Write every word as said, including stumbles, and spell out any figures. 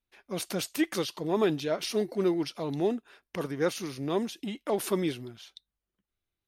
Els testicles com a menjar són coneguts al món per diversos noms i eufemismes.